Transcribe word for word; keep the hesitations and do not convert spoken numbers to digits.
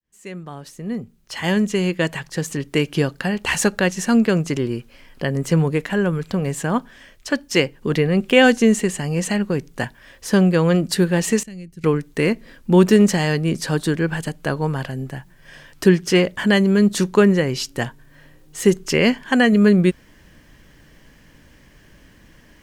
샘 마우스는 자연재해가 닥쳤을 때 기억할 다섯 가지 성경진리라는 제목의 칼럼을 통해서 첫째, 우리는 깨어진 세상에 살고 있다. 성경은 죄가 세상에 들어올 때 모든 자연이 저주를 받았다고 말한다. 둘째, 하나님은 주권자이시다. 셋째, 하나님은 믿